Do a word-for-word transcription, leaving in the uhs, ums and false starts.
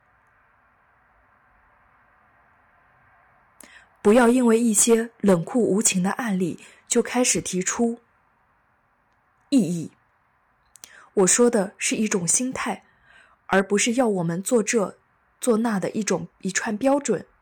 不要因为一些冷酷无情的案例就开始提出异议。我说的是一种心态，而不是要我们做这做那的一种一串标准